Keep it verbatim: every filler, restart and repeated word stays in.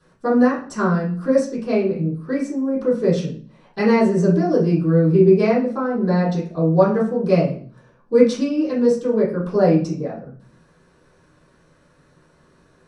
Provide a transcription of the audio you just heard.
From that time, Chris became increasingly proficient, and as his ability grew, he began to find magic a wonderful game, which he and Mister Wicker played together.